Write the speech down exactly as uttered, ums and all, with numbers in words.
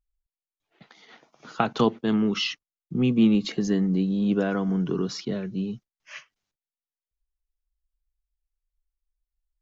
خطاب به موش: می‌بینی چه زندگی‌ای برامون درست کردی؟